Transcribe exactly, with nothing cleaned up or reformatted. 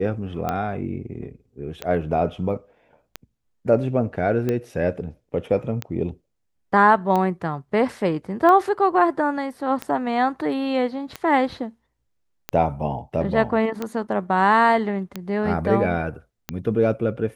termos lá e os, as dados, ban- dados bancários e etcétera. Pode ficar tranquilo. Tá bom, então. Perfeito. Então eu fico aguardando aí seu orçamento e a gente fecha. Tá bom, tá Eu já bom. conheço o seu trabalho, entendeu? Ah, Então, obrigado. Muito obrigado pela